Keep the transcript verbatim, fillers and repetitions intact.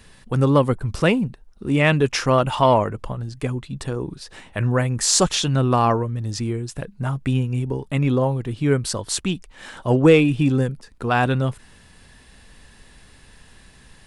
When the lover complained, Leander trod hard upon his gouty toes, and rang such an alarum in his ears that, not being able any longer to hear himself speak, away he limped, glad enough